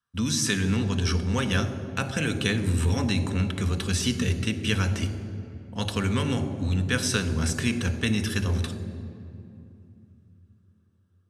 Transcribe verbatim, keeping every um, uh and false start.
douze, c'est le nombre de jours moyen après lequel vous vous rendez compte que votre site a été piraté. Entre le moment où une personne ou un script a pénétré dans votre